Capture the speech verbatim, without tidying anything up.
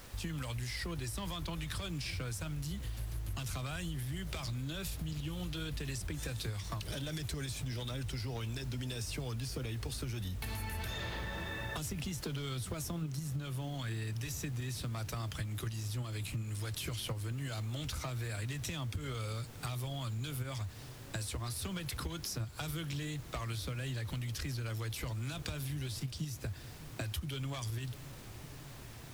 Lors du show des cent vingt ans du Crunch samedi, un travail vu par neuf millions de téléspectateurs. La météo à l'issue du journal, toujours une nette domination du soleil pour ce jeudi. Un cycliste de soixante-dix-neuf ans est décédé ce matin après une collision avec une voiture survenue à Montravers. Il était un peu euh, avant neuf heures sur un sommet de côte. Aveuglé par le soleil, la conductrice de la voiture n'a pas vu le cycliste tout de noir vêtu